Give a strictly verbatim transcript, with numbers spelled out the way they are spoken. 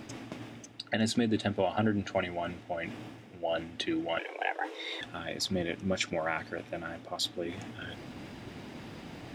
and it's made the tempo one hundred twenty-one point one two one, whatever. Uh, it's made it much more accurate than I possibly uh,